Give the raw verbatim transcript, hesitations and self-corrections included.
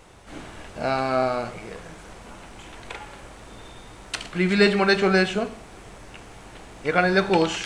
privilege মোডে চলে এসো, এখানে লেখো